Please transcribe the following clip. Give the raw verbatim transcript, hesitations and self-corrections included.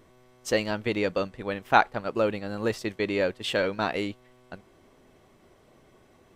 saying I'm video bumping when in fact I'm uploading an unlisted video to show Matty